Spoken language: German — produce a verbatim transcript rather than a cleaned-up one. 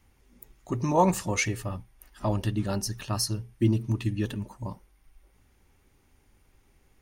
Guten Morgen, Frau Schäfer, raunte die ganze Klasse wenig motiviert im Chor.